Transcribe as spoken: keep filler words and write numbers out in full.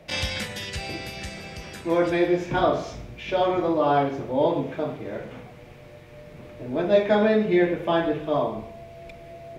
Lord, may this house shelter the lives of all who come here, and when they come in here to find it home,